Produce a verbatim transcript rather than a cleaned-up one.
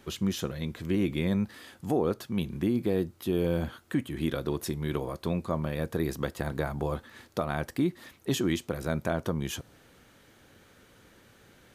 Most műsoraink végén volt mindig egy Kütyűhíradó című rovatunk, amelyet Rézbetyár Gábor talált ki, és ő is prezentált a műsor.